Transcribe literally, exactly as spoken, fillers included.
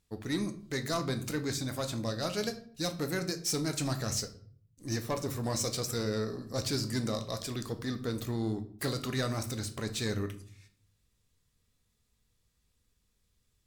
oprim, pe galben trebuie să ne facem bagajele, iar pe verde să mergem acasă. E foarte frumos această, acest gând al acelui copil pentru călătoria noastră spre ceruri.